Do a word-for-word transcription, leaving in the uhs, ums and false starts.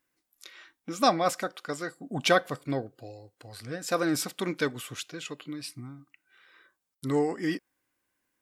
Не знам, аз както казах, очаквах много по- по-зле. Сега да не са вторните го слушате, защото наистина... Но и